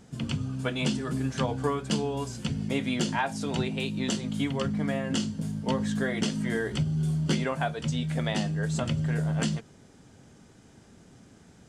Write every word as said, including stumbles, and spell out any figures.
Beneath or control Pro Tools. Maybe you absolutely hate using keyboard commands. Works great if you're, but you don't have a D command or some.